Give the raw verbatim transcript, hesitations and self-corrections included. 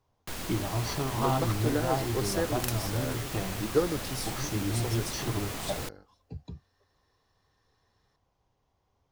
Il recevra le martelage resserre le tissage et donne au tissu une sensation de douceur.